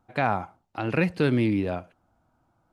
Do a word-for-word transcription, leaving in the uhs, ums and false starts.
acá, al resto de mi vida.